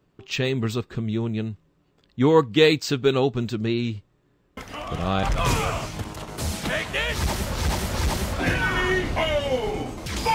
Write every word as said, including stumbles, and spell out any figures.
chambers of communion. Your gates have been opened to me, but I... Take this!